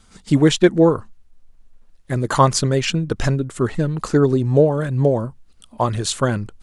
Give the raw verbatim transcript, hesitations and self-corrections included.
He wished it were, and the consummation depended for him clearly more and more on his friend.